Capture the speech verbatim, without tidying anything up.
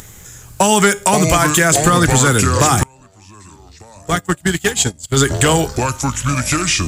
All of it on the podcast, proudly presented by Blackfoot Communications. Visit Go Blackfoot Communications.